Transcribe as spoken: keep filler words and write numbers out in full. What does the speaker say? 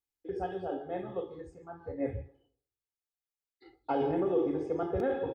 Tres años al menos lo tienes que mantener. Al menos lo tienes que mantener,